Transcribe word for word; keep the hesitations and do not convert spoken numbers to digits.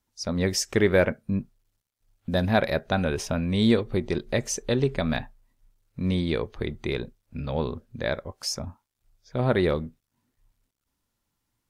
som jag skriver den här ettan, alltså nio upphöjt till x är lika med nio upphöjt till noll där också. Så har jag